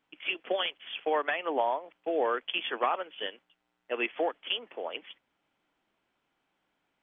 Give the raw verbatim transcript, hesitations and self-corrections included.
Two points for Magnalong for Keisha Robinson. It'll be fourteen points.